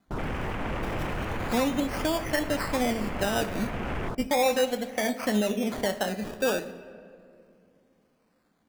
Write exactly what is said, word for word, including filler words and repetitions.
When he saw Santos in his garden, he crawled over the fence and made himself understood.